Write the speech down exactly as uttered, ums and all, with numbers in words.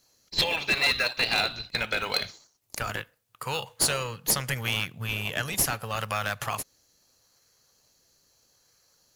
solve the need that they had in a better way. Got it. Cool. So something we, we at least talk a lot about at Prof